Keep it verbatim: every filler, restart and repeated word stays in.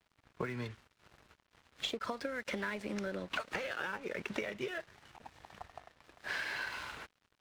What do you mean? She called her a conniving little... Oh, hey, I, I get the idea.